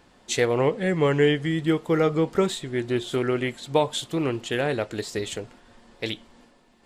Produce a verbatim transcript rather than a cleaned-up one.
Dicevano, eh ma nei video con la GoPro si vede solo l'Xbox, tu non ce l'hai la PlayStation. E lì